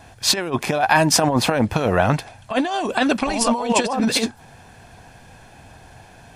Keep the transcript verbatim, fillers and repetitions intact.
serial killer and someone throwing poo around. I know, and the police all, are more interested in...